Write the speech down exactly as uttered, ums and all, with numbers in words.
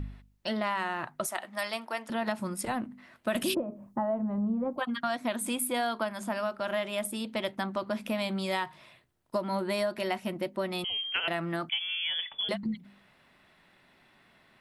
la, o sea, no le encuentro la función, porque, a ver, me mide cuando hago ejercicio, cuando salgo a correr y así, pero tampoco es que me mida como veo que la gente pone en Instagram, ¿no?